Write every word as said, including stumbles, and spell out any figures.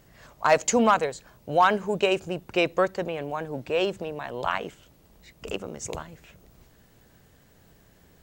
I have two mothers, one who gave me, gave birth to me and one who gave me my life. She gave him his life.